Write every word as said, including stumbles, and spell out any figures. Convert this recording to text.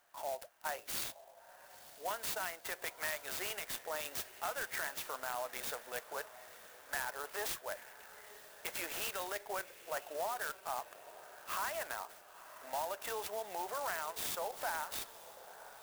called ice. One scientific magazine explains other transformalities of liquid matter this way. If you heat a liquid like water up high enough, molecules will move around so fast